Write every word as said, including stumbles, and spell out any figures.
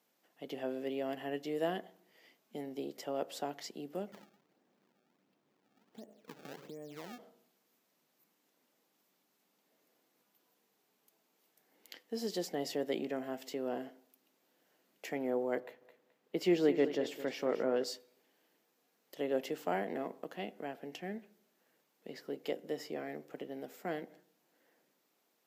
I do have a video on how to do that in the Toe Up Socks ebook. But right here as well. This is just nicer that you don't have to uh, turn your work. It's usually, it's usually good just good for short rows. Did I go too far? No. Okay, wrap and turn. Basically get this yarn, put it in the front,